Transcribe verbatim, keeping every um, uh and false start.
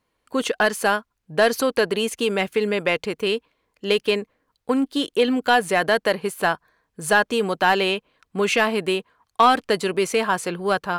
کچھ عرصہ درس و تدریس کی محفل میں بیٹھے تھے لیکن ان کی علم کا زیادہ تر حصہ ذاتی مطالعے، مشاہدے اور تجربے سے حاصل ہوا تھا۔